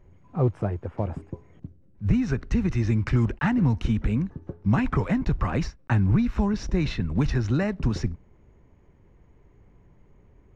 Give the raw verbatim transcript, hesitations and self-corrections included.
outside the forest. These activities include animal keeping, micro-enterprise and reforestation, which has led to a significant